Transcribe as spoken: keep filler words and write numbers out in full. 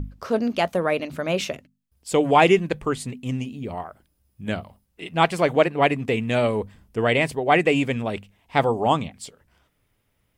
couldn't get the right information. So why didn't the person in the E R know? Not just like, why didn't, why didn't they know the right answer, but why did they even like have a wrong answer?